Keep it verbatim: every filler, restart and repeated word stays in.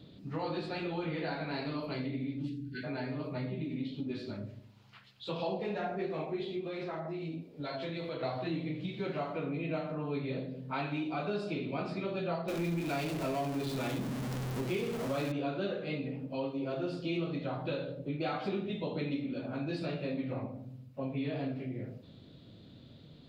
Draw this line over here at an angle of ninety degrees to, at an angle of ninety degrees to this line. So how can that be accomplished? You guys have the luxury of a drafter. You can keep your drafter, mini drafter over here, and the other scale, one scale of the drafter will be lying along this line, okay, while the other end or the other scale of the drafter will be absolutely perpendicular, and this line can be drawn from here and from here.